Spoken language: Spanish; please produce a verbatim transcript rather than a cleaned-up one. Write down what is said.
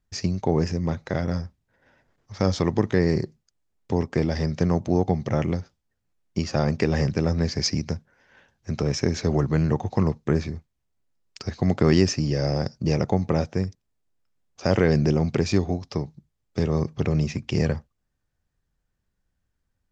cinco veces más caras. O sea, solo porque, porque la gente no pudo comprarlas y saben que la gente las necesita. Entonces se, se vuelven locos con los precios. Entonces como que, oye, si ya, ya la compraste, o sea, revendela a un precio justo, pero, pero ni siquiera.